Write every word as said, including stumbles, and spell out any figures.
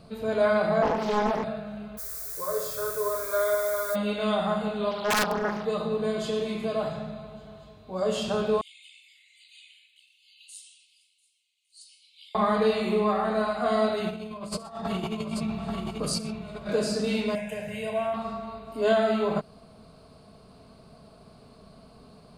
فلا هادي له وأشهد أن لا إله إلا الله وحده لا شريك له وأشهد أن عليه وعلى آله وصحبه وسلم تسليما كثيرا. يا أيها